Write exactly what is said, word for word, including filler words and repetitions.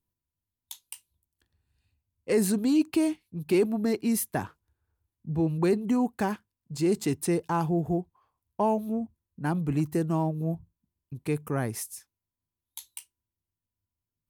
Ezumike nke emume Ista bụ mgbe ndị ụka ji echeta ahụhụ, ọnwụ na mbilite n'ọnwụ nke Kraịst.